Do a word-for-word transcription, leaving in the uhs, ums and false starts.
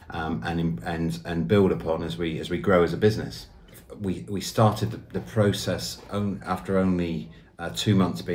um, and and and build upon as we as we grow as a business. We we started the, the process on, after only uh, two months being